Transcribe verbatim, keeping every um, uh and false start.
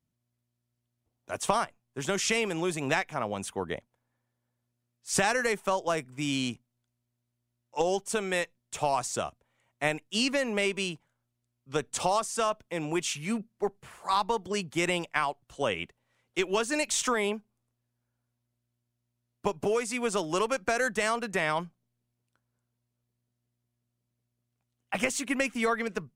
That's fine. There's no shame in losing that kind of one-score game. Saturday felt like the ultimate toss-up, and even maybe the toss-up in which you were probably getting outplayed. It wasn't extreme, but Boise was a little bit better down to down. I guess you could make the argument the